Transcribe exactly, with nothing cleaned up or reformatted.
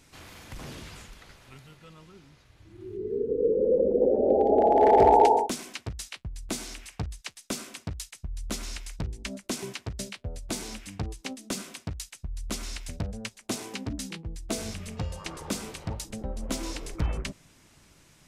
Loser's gonna lose.